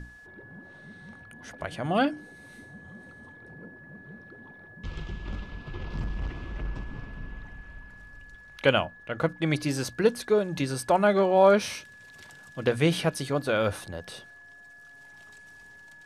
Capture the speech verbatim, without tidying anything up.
Speicher mal. Genau. Dann kommt nämlich dieses Blitzge, dieses Donnergeräusch. Und der Weg hat sich uns eröffnet.